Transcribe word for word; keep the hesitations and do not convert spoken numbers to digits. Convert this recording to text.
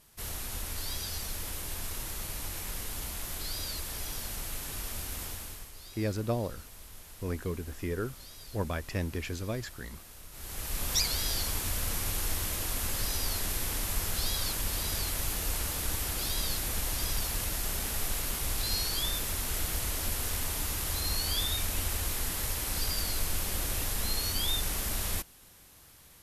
He has a dollar. Will he go to the theater or buy ten dishes of ice cream?